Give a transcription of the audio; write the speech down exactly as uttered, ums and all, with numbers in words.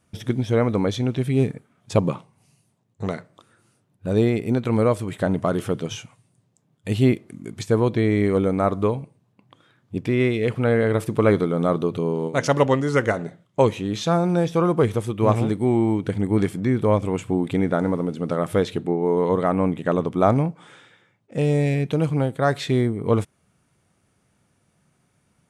την ιστορία με το Μέση είναι ότι έφυγε τσάμπα. Ναι. Δηλαδή είναι τρομερό αυτό που έχει κάνει η Πάρη φέτος. Έχει, πιστεύω ότι ο Λεωνάρντο. Γιατί έχουν γραφτεί πολλά για τον Λεωνάρντο. Το... Εντάξει, σαν προπονητής δεν κάνει. Όχι, σαν στο ρόλο που έχει αυτό του mm-hmm. αθλητικού τεχνικού διευθυντή, το άνθρωπος που κινεί τα νήματα με τις μεταγραφές και που οργανώνει και καλά το πλάνο. Ε, τον έχουν κράξει όλα αυτά.